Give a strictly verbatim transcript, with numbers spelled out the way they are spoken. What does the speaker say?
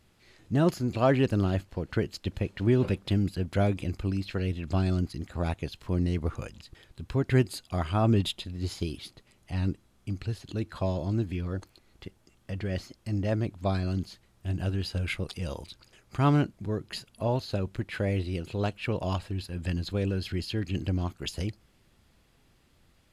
Nelson's larger-than-life portraits depict real victims of drug and police-related violence in Caracas' poor neighborhoods. The portraits are homage to the deceased and implicitly call on the viewer to address endemic violence and other social ills. Prominent works also portray the intellectual authors of Venezuela's resurgent democracy,